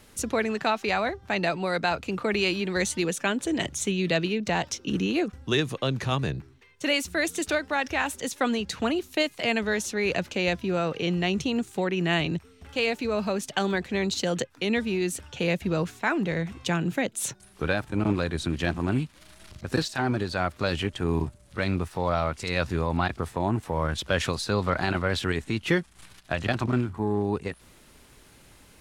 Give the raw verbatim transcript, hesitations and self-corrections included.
Supporting the Coffee Hour. Find out more about Concordia University, Wisconsin at c u w dot e d u. Live uncommon. Today's first historic broadcast is from the twenty-fifth anniversary of K F U O in nineteen forty-nine. K F U O host Elmer Knernschild interviews K F U O founder John Fritz. Good afternoon, ladies and gentlemen. At this time, it is our pleasure to bring before our K F U O microphone for a special silver anniversary feature a gentleman who it